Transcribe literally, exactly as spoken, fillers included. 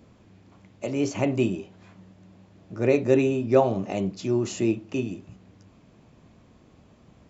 Ellice Handy, Gregory Yong and Chew Swee Kee.